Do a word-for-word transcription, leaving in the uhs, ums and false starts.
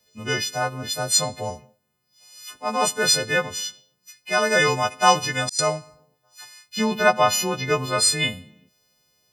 no meu estado, no estado de São Paulo. Mas nós percebemos que ela ganhou uma tal dimensão que ultrapassou, digamos assim,